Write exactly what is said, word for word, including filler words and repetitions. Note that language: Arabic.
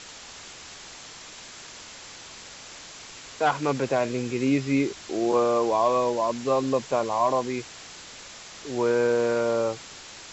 احمد بتاع الانجليزي و... وع- وعبد الله بتاع العربي و...